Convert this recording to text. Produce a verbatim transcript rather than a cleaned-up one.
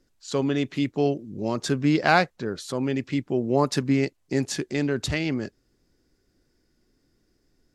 So many people want to be actors. So many people want to be into entertainment.